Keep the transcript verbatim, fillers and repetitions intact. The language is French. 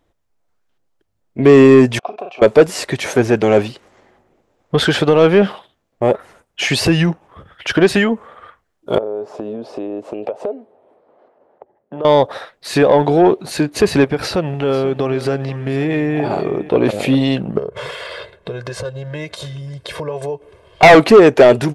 Mais du coup, toi, tu m'as pas dit ce que tu faisais dans la vie. Moi, ce que je fais dans la vie, Ouais. je suis Seiyu. Tu connais Seiyu? Euh, c'est c'est c'est une personne? Non, c'est en gros, c'est, tu sais, c'est les personnes euh, dans les animés, Ah, euh, dans les euh, films, dans les dessins animés qui, qui font leur voix. ah, ok, t'es un double.